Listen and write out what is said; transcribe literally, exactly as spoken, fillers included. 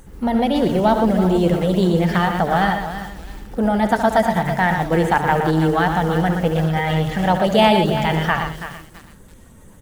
มันไม่ได้อยู่ที่ว่าคุณนนท์ดีหรือไม่ดีนะคะแต่ว่าคุณนนท์น่าจะเข้าใจสถานการณ์ของบริษัทเราดีว่าตอนนี้มันเป็นยังไงทางเราก็แย่อยู่เหมือนกันค่ะ